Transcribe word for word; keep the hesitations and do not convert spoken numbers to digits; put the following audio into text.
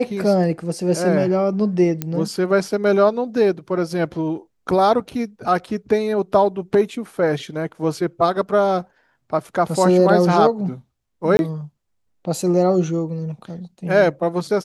que mecânico, você vai ser é, melhor no dedo, né? você vai ser melhor no dedo, por exemplo. Claro que aqui tem o tal do Pay to Fast, né? Que você paga pra, pra ficar Pra forte acelerar mais o jogo? rápido. Oi? Ah, pra acelerar o jogo, né, no caso. É, Entendi. para você